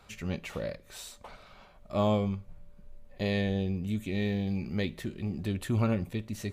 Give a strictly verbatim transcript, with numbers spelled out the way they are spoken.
instrument tracks. Um, and you can make two, do two hundred fifty-six